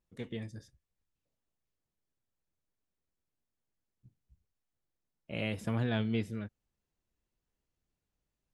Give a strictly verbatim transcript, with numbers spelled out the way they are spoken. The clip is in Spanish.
¿Qué piensas? Eh, estamos en la misma.